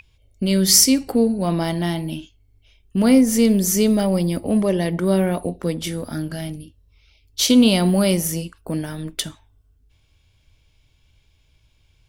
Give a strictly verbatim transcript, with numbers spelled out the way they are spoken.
Ni usiku wa manane. Mwezi mzima wenye umbo la duara upo juu angani. Chini ya mwezi kuna mto.